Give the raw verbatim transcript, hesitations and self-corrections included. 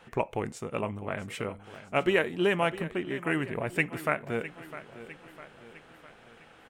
plot points along the way, I'm sure. Uh, but yeah, Liam, I completely agree with you. I think the fact that